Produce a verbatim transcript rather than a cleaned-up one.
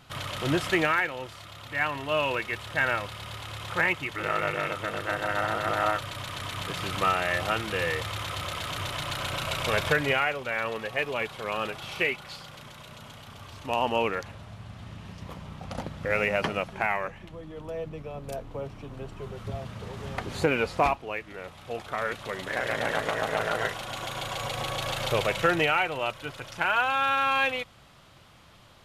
when this thing idles down low, it gets kind of cranky. This is my Hyundai. When I turn the idle down, when the headlights are on, it shakes. Small motor. Barely has enough power. Where you're landing on that question, Mister McDonald. We sit at a stoplight and the whole car is going. So if I turn the idle up just a tiny